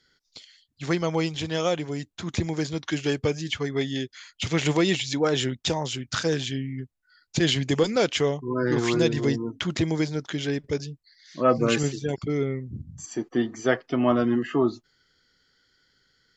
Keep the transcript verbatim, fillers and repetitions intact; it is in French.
Il voyait ma moyenne générale, il voyait toutes les mauvaises notes que je lui avais pas dit, tu vois. Il voyait... Chaque fois que je le voyais, je lui disais, ouais, j'ai eu quinze, j'ai eu treize, j'ai eu. Tu sais, j'ai eu des bonnes notes, tu vois. Ouais, Et au ouais, final, il ouais, voyait ouais. toutes les mauvaises notes que j'avais pas dit. Ouais, Donc bah, je me c'est- faisais un peu. euh, c'était exactement la même chose.